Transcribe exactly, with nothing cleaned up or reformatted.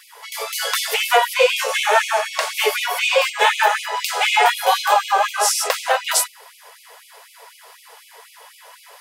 Viva vida, vive vida, é a voz da